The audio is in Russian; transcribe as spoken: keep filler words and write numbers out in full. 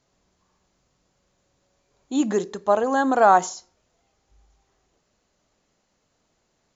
игорь тупорылая мразь